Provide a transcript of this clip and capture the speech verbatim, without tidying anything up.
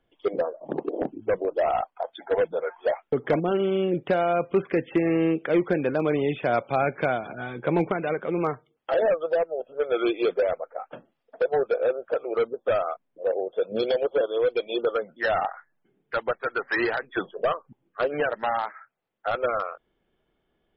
cikin nan saboda a ci gaba da rabiya. Kaman ta fuskacin ƙauyukan da lamarin ya shafa ka kaman kuna da alƙaluma? A yanzu da mutumin da zai iya gaya maka saboda ɗan ka lura bisa rahotanni na mutane wanda ni ba zan iya tabbatar da sai hancinsu ba hanyar ma ana